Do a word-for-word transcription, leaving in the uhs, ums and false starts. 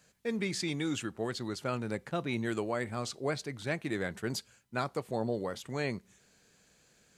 N B C News reports it was found in a cubby near the White House West Executive entrance, not the formal West Wing.